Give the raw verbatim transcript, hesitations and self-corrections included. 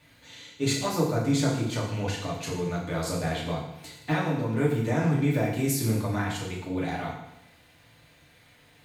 És azokat is, akik csak most kapcsolódnak be az adásba. Elmondom röviden, hogy mivel készülünk a második órára.